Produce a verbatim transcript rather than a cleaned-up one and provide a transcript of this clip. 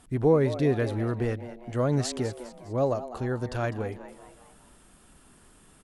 We boys did as we were bid, drawing the skiff well up clear of the tideway.